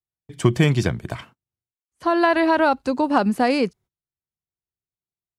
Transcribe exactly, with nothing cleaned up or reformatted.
조태인 기자입니다. 설날을 하루 앞두고 밤사이